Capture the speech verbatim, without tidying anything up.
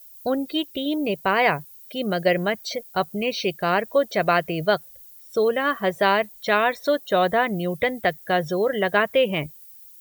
उनकी टीम ने पाया, कि मगरमच्छ अपने शिकार को चबाते वक्त, सोलह हजार चार सौ चौदह न्यूटन तक का ज़ोर लगाते हैं.